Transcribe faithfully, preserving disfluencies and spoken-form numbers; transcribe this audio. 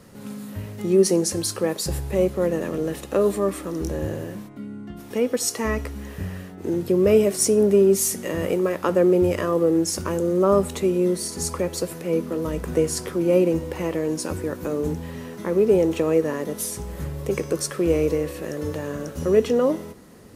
using some scraps of paper that are left over from the paper stack. You may have seen these uh, in my other mini albums. I love to use scraps of paper like this, creating patterns of your own. I really enjoy that. It's, I think it looks creative and uh, original.